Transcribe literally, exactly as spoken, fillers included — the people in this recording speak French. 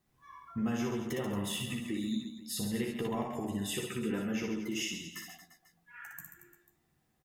Majoritaire dans le sud du pays, son électorat provient surtout de la majorité chiite.